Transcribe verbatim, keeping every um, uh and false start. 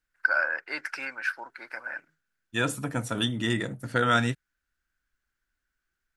ثمانية كيه مش فور كيه كمان. يا اسطى ده كان سبعين جيجا، انت فاهم يعني ايه؟